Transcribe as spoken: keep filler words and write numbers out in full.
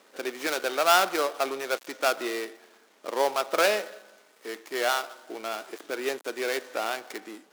televisione e della radio all'Università di Roma tre, eh, che ha una esperienza diretta anche di